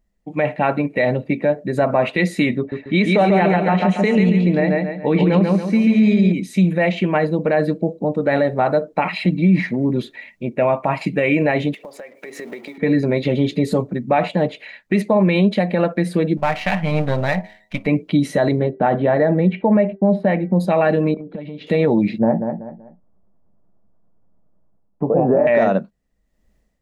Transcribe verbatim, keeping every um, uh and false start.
o mercado interno fica desabastecido. Isso aliado à taxa Selic, né? Hoje não se, se investe mais no Brasil por conta da elevada taxa de juros. Então, a partir daí, né, a gente consegue perceber que, infelizmente, a gente tem sofrido bastante. Principalmente aquela pessoa de baixa renda, né? Que tem que se alimentar diariamente. Como é que consegue com o salário mínimo que a gente tem hoje, né? Tu Pois é, concorda? cara.